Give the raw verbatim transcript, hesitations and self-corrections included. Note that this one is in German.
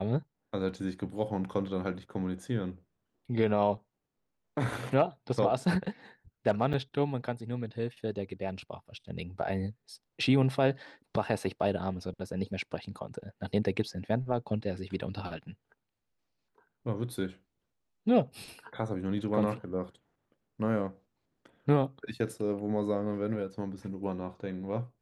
Ne? Also hat sie sich gebrochen und konnte dann halt nicht kommunizieren. Genau. Ja, das Top. war's. Der Mann ist stumm und kann sich nur mit Hilfe der Gebärdensprache verständigen. Bei einem Skiunfall brach er sich beide Arme, sodass er nicht mehr sprechen konnte. Nachdem der Gips entfernt war, konnte er sich wieder unterhalten. War witzig. Ja. Krass, habe ich noch nie drüber Konf nachgedacht. Naja, ja. würde ich jetzt äh, wohl mal sagen, dann werden wir jetzt mal ein bisschen drüber nachdenken, wa?